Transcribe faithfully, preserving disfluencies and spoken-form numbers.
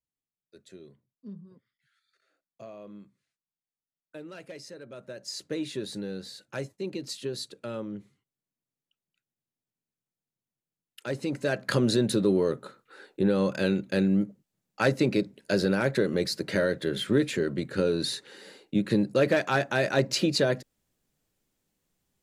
The two. Mhm. Um, and like I said about that spaciousness, I think it's just, um I think that comes into the work, you know, and and I think it as an actor, it makes the characters richer because you can like, I I I I teach act